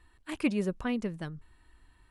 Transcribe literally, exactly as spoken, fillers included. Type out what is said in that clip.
I could use a pint of them.